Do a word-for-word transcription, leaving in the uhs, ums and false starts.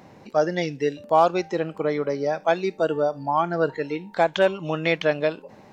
பதினைந்தில் பார்வை திறன் குறையுடைய பள்ளி பருவ மாணவர்களின் கற்றல் முன்னேற்றங்கள்